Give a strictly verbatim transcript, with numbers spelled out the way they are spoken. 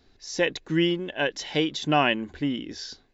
Set green at H nine, please.